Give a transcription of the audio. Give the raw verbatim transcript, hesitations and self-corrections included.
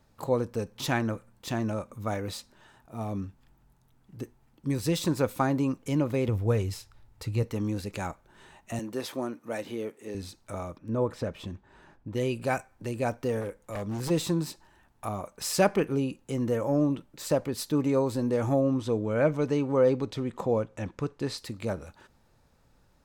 call it the China China virus. Um, the musicians are finding innovative ways to get their music out, and this one right here is uh, no exception. They got they got their uh, musicians uh, separately in their own separate studios in their homes or wherever they were able to record and put this together.